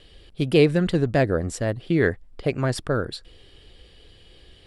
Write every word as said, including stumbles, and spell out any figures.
He gave them to the beggar and said, "Here, take my spurs."